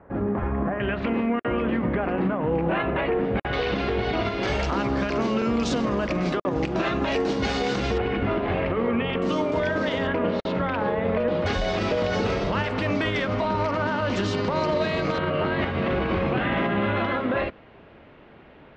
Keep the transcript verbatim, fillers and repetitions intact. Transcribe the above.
Hey, listen, world, you gotta know, I'm cutting loose and letting go. Who needs the worry and the strife? Life can be a ball ride, just fall away my life.